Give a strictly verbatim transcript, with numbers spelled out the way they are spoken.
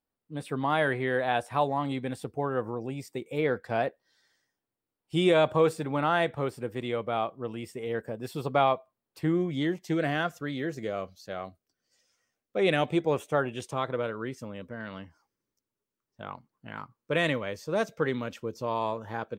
Mister Meyer here asked how long you've been a supporter of Release the Ayer Cut. He uh, posted when I posted a video about Release the Ayer Cut. This was about two years, two and a half, three years ago. So, but you know, people have started just talking about it recently, apparently. So, yeah. But anyway, so that's pretty much what's all happening.